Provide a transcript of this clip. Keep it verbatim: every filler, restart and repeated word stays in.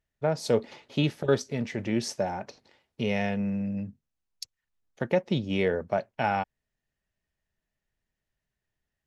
So he first introduced that in, forget the year, but uh,